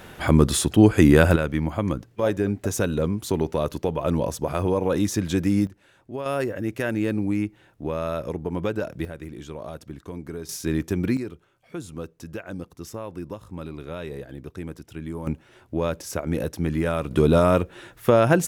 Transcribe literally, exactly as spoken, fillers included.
محمد السطوحي، يا هلا بمحمد. بايدن تسلم سلطاته طبعا وأصبح هو الرئيس الجديد، ويعني كان ينوي وربما بدأ بهذه الإجراءات بالكونغرس لتمرير حزمة دعم اقتصادي ضخمة للغاية، يعني بقيمة تريليون وتسعمائة مليار دولار. فهل